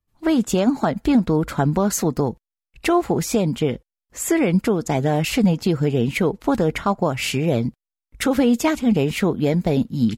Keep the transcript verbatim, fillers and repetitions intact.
为减缓病毒传播速度，州府限制私人住宅的室内聚会人数不得超过十人，除非家庭人数原本以